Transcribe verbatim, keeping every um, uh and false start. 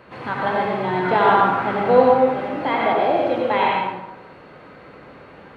hoặc là hình tròn, hình vuông, chúng ta để trên bàn